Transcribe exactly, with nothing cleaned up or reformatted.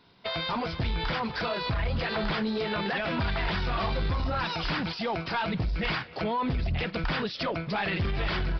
I'ma speak dumb cause I ain't got no money and I'm laughing my ass off. All the bum live troops, yo, proudly present Quan Music at the fullest, yo, right at it.